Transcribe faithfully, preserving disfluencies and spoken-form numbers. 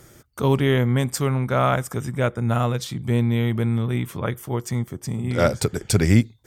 go there and mentor them guys because he got the knowledge. He been there. He been in the league for like fourteen, fifteen years. Uh, to, the, to the Heat?